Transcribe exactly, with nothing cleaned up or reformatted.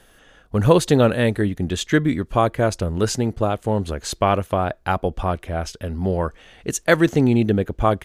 When hosting on Anchor, you can distribute your podcast on listening platforms like Spotify, Apple Podcast, and more. It's everything you need to make a podcast